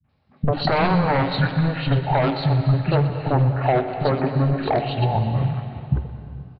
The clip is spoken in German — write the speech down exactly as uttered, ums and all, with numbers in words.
Nach seinem Rat sich nur den Preis und Gütern von Kaufleiter nämlich auszuhandeln.